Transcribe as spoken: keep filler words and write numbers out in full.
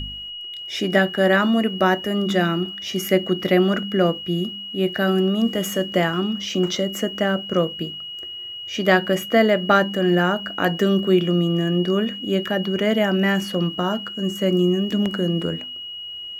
Și dacă ramuri bat în geam și se cutremur plopii, e ca în minte să te am și încet să te apropii. Și dacă stele bat în lac, adâncul iluminându-l, e ca durerea mea s-o împac, înseninându-mi gândul.